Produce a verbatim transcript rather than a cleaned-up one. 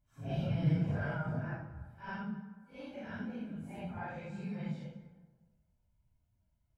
And um, I, I'm thinking, I'm thinking the same projects you mentioned.